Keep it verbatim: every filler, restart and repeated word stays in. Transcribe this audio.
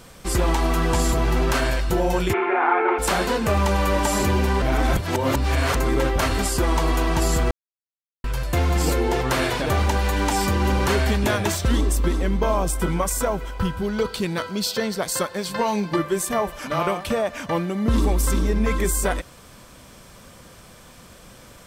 Won't leave I don't tag along. One and we look like a song. Walking down the street, spitting bars to myself. People looking at me strange like something's wrong with his health. I don't care, on the move, won't see a nigga sat.